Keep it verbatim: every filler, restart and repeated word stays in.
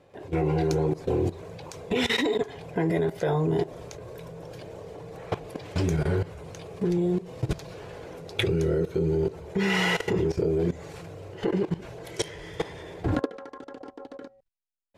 I don't know what I'm doing. I'm gonna film it. You are? Yeah. Oh, you are filming it. Something.